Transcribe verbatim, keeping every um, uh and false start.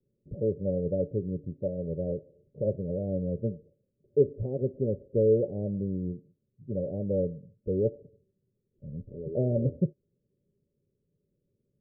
personally, without taking it too far, without crossing a line. I think if Tackett's going to stay on the, you know, on the base, um,